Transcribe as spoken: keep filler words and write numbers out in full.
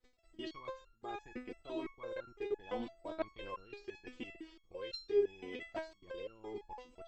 y eso va a hacer que todo el cuadrante, lo que llamamos el cuadrante noroeste, es decir, oeste de Castilla y León, por supuesto